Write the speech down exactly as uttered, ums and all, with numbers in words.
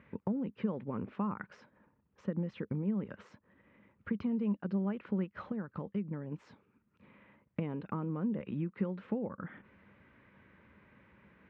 only killed one fox," said Mister Emilius, pretending a delightfully clerical ignorance. "And on Monday you killed four."